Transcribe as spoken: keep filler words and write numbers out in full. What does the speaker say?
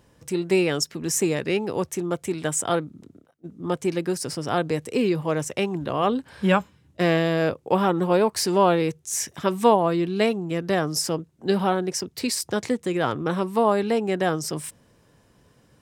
till D N:s publicering och till Matildas ar- Matilda Gustafssons arbete är ju Horace Engdahl. Ja. Eh, och han har ju också varit, han var ju länge den som, nu har han liksom tystnat lite grann, men han var ju länge den som